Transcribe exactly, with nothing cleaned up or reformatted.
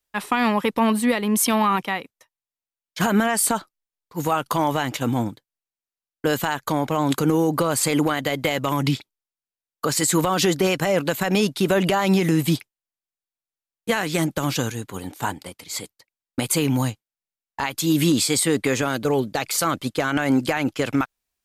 À la fin, ont répondu à l'émission Enquête. J'aimerais ça, pouvoir convaincre le monde. Le faire comprendre que nos gars, c'est loin d'être des bandits. Que c'est souvent juste des pères de famille qui veulent gagner leur vie. Y a rien de dangereux pour une femme d'être ici. Mais tu sais, moi, à T V, c'est sûr que j'ai un drôle d'accent pis qu'il y en a une gang qui remarque